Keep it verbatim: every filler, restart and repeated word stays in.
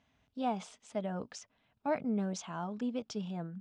"Yes," said Oakes. "Martin knows how. Leave it to him."